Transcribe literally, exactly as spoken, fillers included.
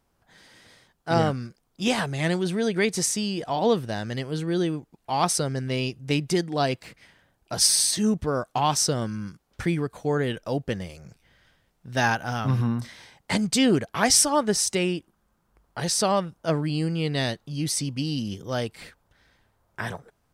Um, yeah. yeah, man, it was really great to see all of them, and it was really awesome. And they, they did like a super awesome pre-recorded opening that, um, mm-hmm. and dude, I saw the state, I saw a reunion at U C B, like, I don't